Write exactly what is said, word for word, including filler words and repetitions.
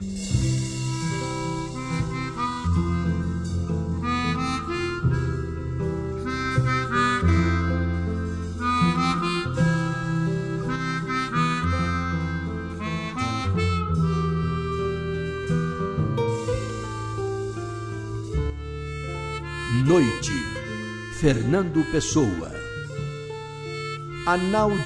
Noite, Fernando Pessoa. Anal